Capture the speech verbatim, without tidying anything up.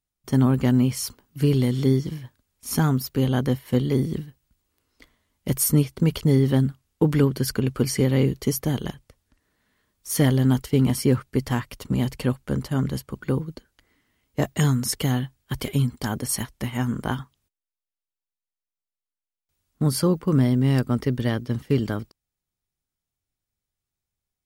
En organism ville liv, samspelade för liv. Ett snitt med kniven och blodet skulle pulsera ut istället. Cellerna tvingas ge upp i takt med att kroppen tömdes på blod. Jag önskar att jag inte hade sett det hända. Hon såg på mig med ögon till bredden fyllda av